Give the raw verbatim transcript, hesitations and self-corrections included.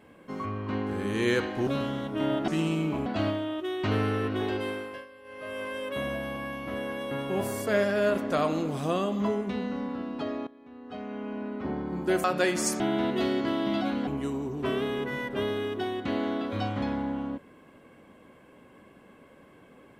Epupim, oferta um ramo de fada espinho,